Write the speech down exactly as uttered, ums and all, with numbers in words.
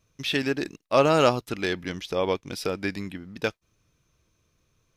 Bir şeyleri ara ara hatırlayabiliyorum işte. Aa bak mesela dediğin gibi bir dakika